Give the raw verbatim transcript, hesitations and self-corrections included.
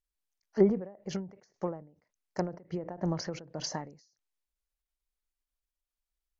El llibre és un text polèmic, que no té pietat amb els seus adversaris.